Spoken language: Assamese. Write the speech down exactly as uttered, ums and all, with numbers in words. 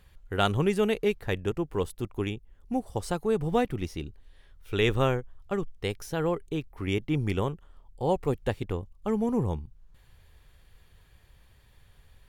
ৰান্ধনীজনে এই খাদ্যটো প্ৰস্তুত কৰি মোক সঁচাকৈয়ে ভবাই তুলিছিল। ফ্লেভাৰ আৰু টেক্সাৰৰ এই ক্ৰিয়েটিভ মিলন অপ্ৰত্যাশিত আৰু মনোৰম।